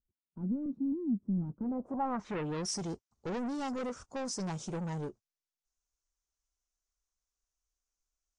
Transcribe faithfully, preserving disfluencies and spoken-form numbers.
阿部市唯一の赤松林を有する大宮ゴルフコースが広がる。